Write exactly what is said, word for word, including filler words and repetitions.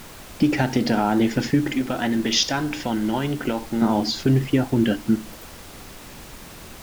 Die Kathedrale verfügt über einen Bestand von neun Glocken aus fünf Jahrhunderten.